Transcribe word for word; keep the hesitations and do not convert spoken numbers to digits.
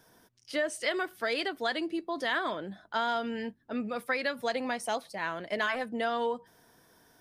just am afraid of letting people down. Um, I'm afraid of letting myself down, and I have no